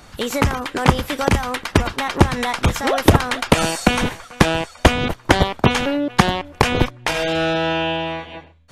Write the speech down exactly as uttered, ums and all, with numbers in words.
Easy now, no need to go down. Rock that, run that, this how we from.